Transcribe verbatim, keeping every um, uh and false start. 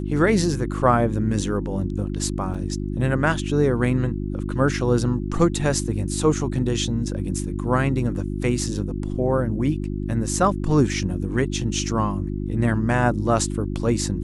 He raises the cry of the miserable and the despised, and in a masterly arraignment of commercialism, protests against social conditions, against the grinding of the faces of the poor and weak, and the self-pollution of the rich and strong in their mad lust for place and